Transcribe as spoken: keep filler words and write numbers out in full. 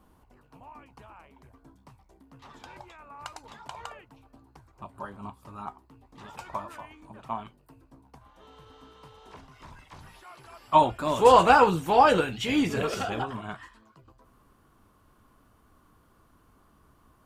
Not brave enough for that. It's quite a long time. Oh god. Whoa, that was violent, Jesus! It was a bit, wasn't it?